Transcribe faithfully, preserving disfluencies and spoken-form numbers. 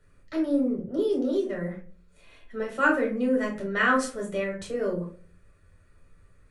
I mean, me neither. And my father knew that the mouse was there too.